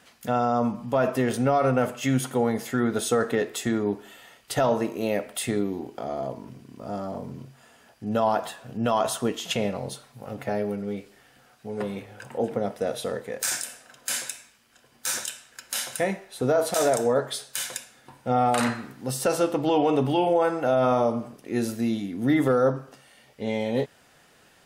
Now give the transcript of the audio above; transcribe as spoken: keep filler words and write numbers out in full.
um, but there's not enough juice going through the circuit to tell the amp to um, um, not not switch channels. Okay, when we when we open up that circuit. Okay, so that's how that works. Um, let's test out the blue one. The blue one um, is the reverb, and it